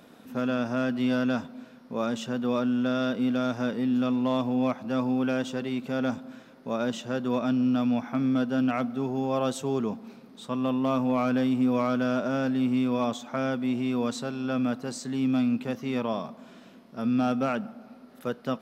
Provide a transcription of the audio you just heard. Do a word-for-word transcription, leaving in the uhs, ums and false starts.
فلا هادي له، وأشهد أن لا إله إلا الله وحده لا شريك له، وأشهد أن محمدًا عبده ورسوله صلى الله عليه وعلى آله وأصحابه وسلم تسليمًا كثيرًا. أما بعد، فاتقوا